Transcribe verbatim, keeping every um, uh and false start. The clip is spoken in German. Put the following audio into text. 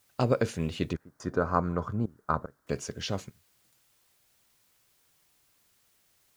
Aber öffentliche Defizite haben noch nie Arbeitsplätze geschaffen.